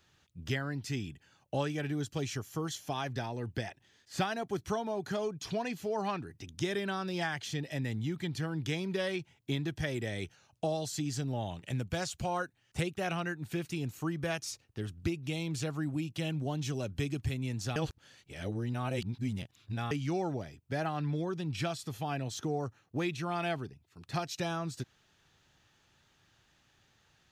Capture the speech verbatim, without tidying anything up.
Guaranteed. All you got to do is place your first five dollar bet. Sign up with promo code twenty-four hundred to get in on the action, and then you can turn game day into payday all season long. And the best part, take that one hundred fifty in free bets. There's big games every weekend, ones you'll have big opinions on. Yeah, we're not a not your way. Bet on more than just the final score. Wager on everything from touchdowns to